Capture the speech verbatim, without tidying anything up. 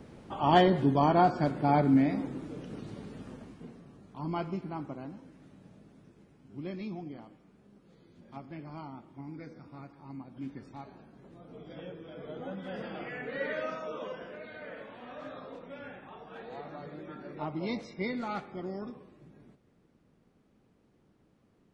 आए दोबारा सरकार में आम आदमी के नाम पर है ना, भूले नहीं होंगे आप। आपने कहा कांग्रेस का हाथ आम आदमी के साथ। अब ये छह लाख करोड़